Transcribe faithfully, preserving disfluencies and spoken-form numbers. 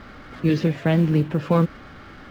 User-friendly performance.